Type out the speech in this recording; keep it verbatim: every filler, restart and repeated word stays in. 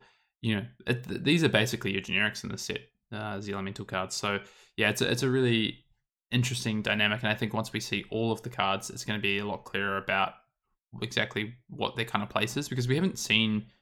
you know, it, these are basically your generics in the set, uh, Z Elemental cards. So yeah, it's a, it's a really interesting dynamic. And I think once we see all of the cards, it's going to be a lot clearer about exactly what their kind of place is, because we haven't seen